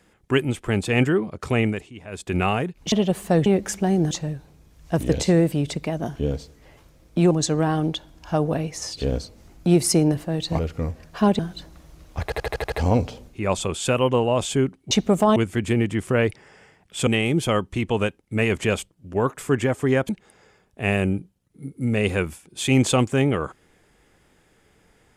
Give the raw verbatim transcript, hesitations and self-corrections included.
Britain's Prince Andrew, a claim that he has denied. She did a photo. Can you explain that too? Of the yes. two of you together? Yes. Yours was around her waist? Yes. You've seen the photo? That's correct. How did that? I can't. He also settled a lawsuit she provide- with Virginia Giuffre. So names are people that may have just worked for Jeffrey Epstein and may have seen something or